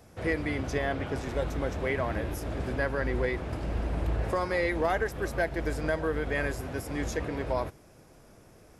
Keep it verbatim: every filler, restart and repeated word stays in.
Pin being jammed because he's got too much weight on it. It's, there's never any weight. From a rider's perspective, there's a number of advantages to this new chicken loop off.